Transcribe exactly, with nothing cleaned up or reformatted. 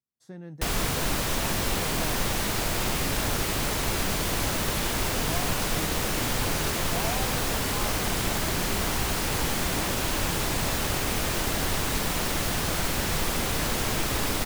sin and